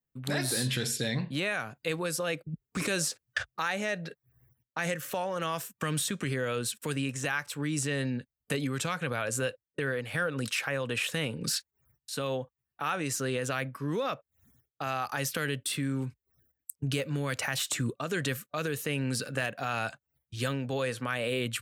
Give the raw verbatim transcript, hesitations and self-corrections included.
was, that's interesting. Yeah, it was like, because I had I had fallen off from superheroes for the exact reason that you were talking about, is that they're inherently childish things. So obviously, as I grew up, uh, I started to get more attached to other diff- other things that uh, young boys my age